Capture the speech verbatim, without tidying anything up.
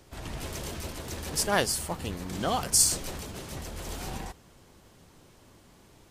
This guy is fucking nuts.